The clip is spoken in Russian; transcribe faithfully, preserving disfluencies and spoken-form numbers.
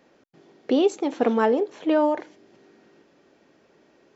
песня формалин flëur